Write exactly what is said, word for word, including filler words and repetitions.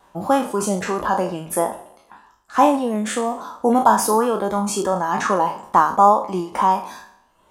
不会浮现出它的影子。还有一人说，我们把所有的东西都拿出来，打包离开，